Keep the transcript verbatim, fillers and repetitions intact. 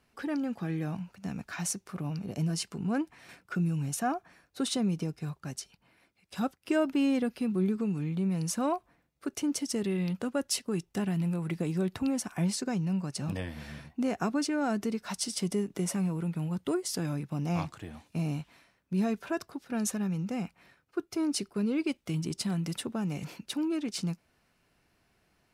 크렘린 권력, 그다음에 가스프롬, 에너지 부문, 금융회사, 소셜미디어 기업까지 겹겹이 이렇게 물리고 물리면서 푸틴 체제를 떠받치고 있다라는 걸 우리가 이걸 통해서 알 수가 있는 거죠. 네. 근데 아버지와 아들이 같이 제재 대상에 오른 경우가 또 있어요, 이번에. 아, 그래요? 예. 미하일 프라트코프라는 사람인데 푸틴 집권 일 기 때 이제 이천 년대 초반에 총리를 지냈